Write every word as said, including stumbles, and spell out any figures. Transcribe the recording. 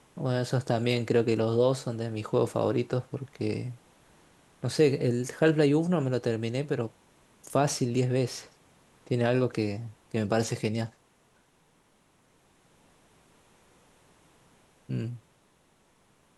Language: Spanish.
Bueno, esos también creo que los dos son de mis juegos favoritos porque, no sé, el Half-Life uno me lo terminé, pero fácil diez veces. Tiene algo que, que me parece genial. Mm.